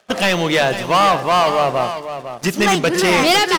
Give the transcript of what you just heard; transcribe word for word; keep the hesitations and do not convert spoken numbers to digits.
कायम हो गया आज। वाह वाह वाह वाह। जितने भी बच्चे